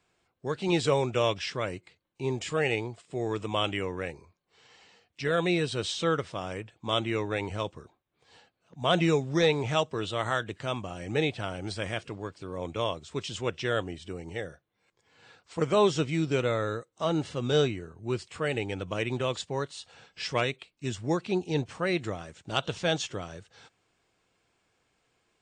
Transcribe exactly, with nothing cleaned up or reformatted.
working his own dog Shrike in training for the Mondio Ring. Jeremy is a certified Mondio Ring helper. Mondio Ring helpers are hard to come by, and many times they have to work their own dogs, which is what Jeremy's doing here. For those of you that are unfamiliar with training in the biting dog sports, Shrike is working in prey drive, not defense drive,